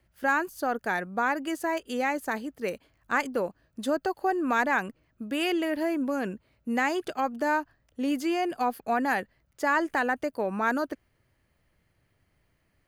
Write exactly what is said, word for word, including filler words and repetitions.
France ᱥᱚᱨᱠᱟᱨ ᱵᱟᱨᱜᱮᱥᱟᱭ ᱮᱭᱟᱭ ᱥᱟᱹᱦᱤᱛ ᱨᱮ ᱟᱡ ᱫᱚ ᱡᱷᱚᱛᱚ ᱠᱷᱚᱱ ᱢᱟᱨᱟᱝ ᱵᱮᱼᱞᱟᱹᱲᱦᱟᱹᱭ ᱢᱟᱹᱱ night of the Legion of owner ᱪᱟᱞ ᱛᱟᱞᱟᱛᱮ ᱠᱚ ᱢᱟᱱᱚᱛ